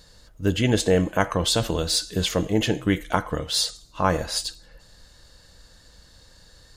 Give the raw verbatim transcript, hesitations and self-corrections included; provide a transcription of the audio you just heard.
The genus name "Acrocephalus" is from Ancient Greek "akros", highest.